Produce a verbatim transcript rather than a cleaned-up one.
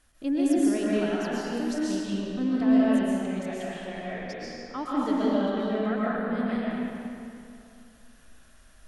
In this great class, we first meet undoubted secondary sexual characters, often developed with remarkable women.